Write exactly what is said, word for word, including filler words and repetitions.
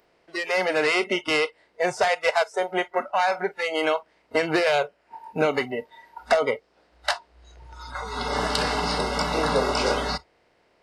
They name it as A T K. Inside they have simply put everything, you know, in there. No big deal. Okay.